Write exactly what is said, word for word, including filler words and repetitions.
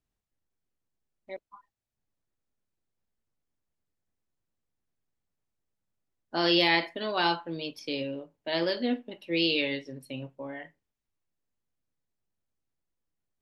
Oh yeah, it's been a while for me too. But I lived there for three years in Singapore.